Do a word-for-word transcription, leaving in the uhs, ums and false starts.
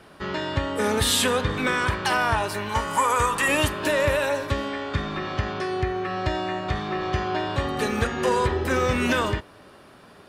Well, I shut my eyes and the world is dead. Then I open up.